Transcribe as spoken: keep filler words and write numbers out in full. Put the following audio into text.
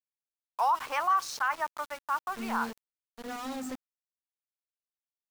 ó, relaxar e aproveitar a tua viagem. Nossa,